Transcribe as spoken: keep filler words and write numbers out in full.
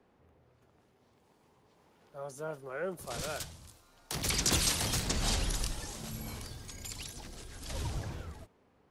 I was having my own fight there.